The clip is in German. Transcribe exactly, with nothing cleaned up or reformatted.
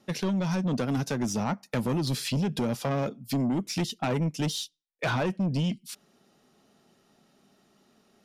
Erklärung gehalten und darin hat er gesagt, er wolle so viele Dörfer wie möglich eigentlich erhalten, die